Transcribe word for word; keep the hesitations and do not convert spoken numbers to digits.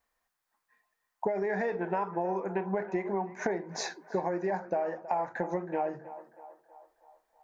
Gwelir hyn yn aml yn enwedig mewn print, gyhoeddiadau a cyfryngau.